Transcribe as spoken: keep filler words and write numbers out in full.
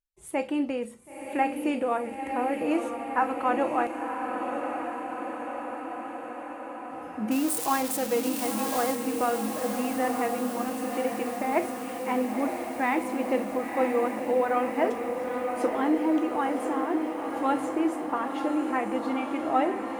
Second is flaxseed oil. Third is avocado oil. These oils are very healthy oils because these are having monosaturated fats and good fats which are good for your overall health. So unhealthy oils are, first is partially hydrogenated oil.